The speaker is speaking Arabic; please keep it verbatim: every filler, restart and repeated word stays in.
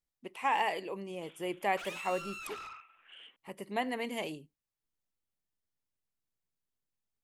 بتحقق الأمنيات زي بتاعة الحواديت كده، هتتمنى منها ايه؟